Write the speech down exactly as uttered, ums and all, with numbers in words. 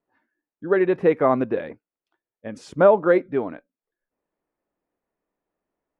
You're ready to take on the day and smell great doing it.